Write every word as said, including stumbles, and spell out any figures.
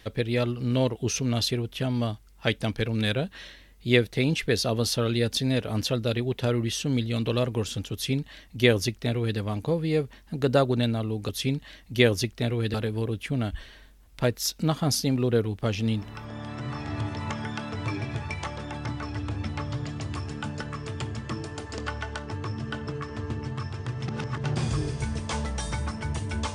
Ապերյալ նոր ուսումնասիրությամբ հայտնաբերումները եւ թե ինչպես ավստրալիացիներ անցյալ տարի ութ հարյուր հիսուն միլիոն դոլար գործընծուցին գեղձիկներու հետևանքով եւ գդակ ունենալու գծին գեղձիկներու հետարևորությունը, բայց նախանցնիմ լուրերու բաժնին։